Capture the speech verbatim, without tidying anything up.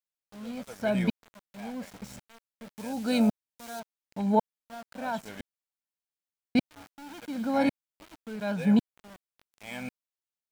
Собираюсь с супругой мира в краске. Говорит, размер